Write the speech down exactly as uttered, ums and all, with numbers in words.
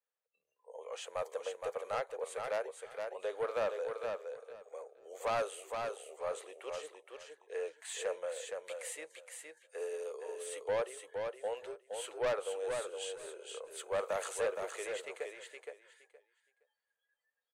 ou chamado também tabernáculo, ou sacrário, onde é guardada, é guardada um vaso, vaso, um vaso litúrgico, litúrgico eh, que se chama pixid, eh, ou cibório, cibório, onde se guardam, esses, onde se guarda a reserva eucarística,